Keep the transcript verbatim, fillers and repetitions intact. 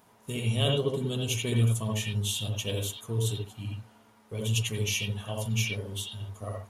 They handled administrative functions such as Koseki, registration, health insurance, and property.